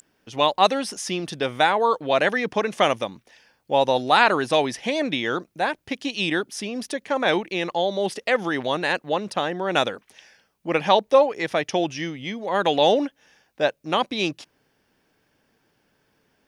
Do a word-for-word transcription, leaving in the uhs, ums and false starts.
while others seem to devour whatever you put in front of them. While the latter is always handier, that picky eater seems to come out in almost everyone at one time or another. Would it help, though, if I told you you aren't alone? That not being